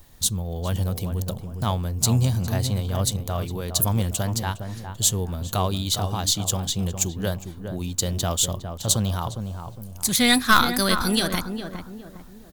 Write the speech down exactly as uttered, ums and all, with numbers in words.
什么我完全都听不懂。那我们今天很开心的邀请到一位这方面的专家，就是我们高一消化系中心的主任吴怡珍教授。教授你好。主持人好，各位朋友大家。